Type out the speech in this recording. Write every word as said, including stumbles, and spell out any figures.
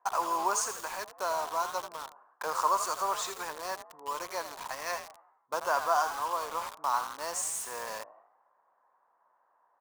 ووصل لحتة بعد ما كان خلاص يعتبر شبه مات ورجع للحياة، بدأ بقى ان هو يروح مع الناس